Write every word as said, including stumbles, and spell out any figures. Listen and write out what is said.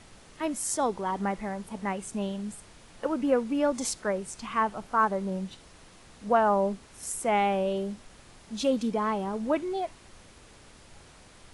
I'm so glad my parents had nice names. It would be a real disgrace to have a father named, well, say, Jedediah, wouldn't it?